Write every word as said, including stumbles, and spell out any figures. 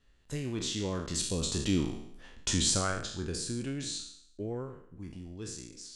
thing which you are disposed to do, to side with the suitors or with Ulysses.